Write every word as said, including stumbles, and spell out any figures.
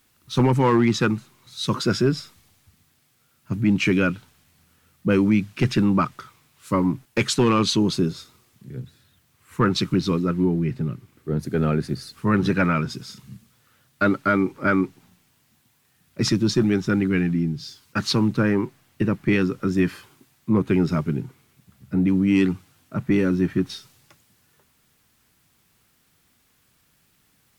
Some of our recent successes have been triggered by we getting back from external sources, yes, forensic results that we were waiting on. Forensic analysis. Forensic analysis. And and and I say to Saint Vincent and the Grenadines, at some time it appears as if nothing is happening. And the wheel appears as if it's